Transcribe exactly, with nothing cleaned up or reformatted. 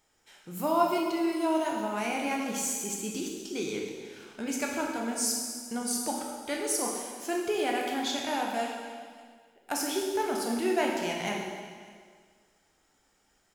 Vad vill du göra? Vad är realistiskt i ditt liv? Om vi ska prata om en, någon sport eller så, fundera kanske över, alltså hitta något som du verkligen är